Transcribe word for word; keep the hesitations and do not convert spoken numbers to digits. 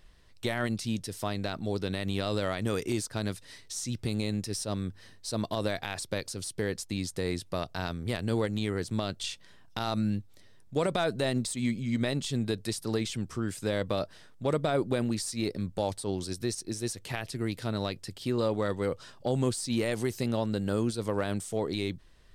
guaranteed to find that more than any other. I know it is kind of seeping into some some other aspects of spirits these days, but um, yeah, nowhere near as much. Um, what about then, so you, you mentioned the distillation proof there, but what about when we see it in bottles? Is this is this a category kind of like tequila where we'll almost see everything on the nose of around forty-eight